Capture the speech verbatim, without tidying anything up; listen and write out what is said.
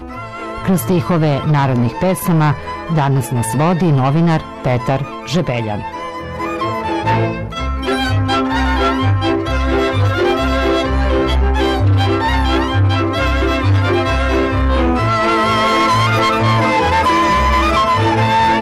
Kroz stihove narodnih pesama danas nas vodi novinar Petar Žebeljan.